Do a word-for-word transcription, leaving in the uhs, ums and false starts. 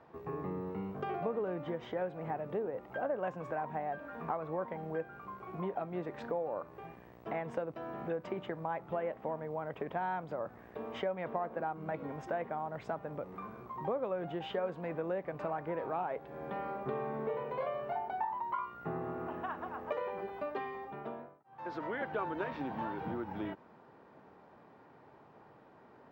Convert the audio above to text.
Boogaloo just shows me how to do it. The other lessons that I've had, I was working with mu a music score, and so the, the teacher might play it for me one or two times or show me a part that I'm making a mistake on or something, but Boogaloo just shows me the lick until I get it right. It's a weird combination, if you, if you would believe.